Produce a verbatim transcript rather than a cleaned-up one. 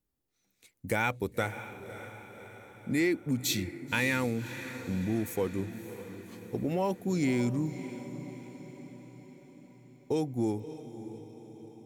ga-apụta na-ekpuchi anyanwụ mgbe ụfọdụ. Okpomọkụ ga-eru ogo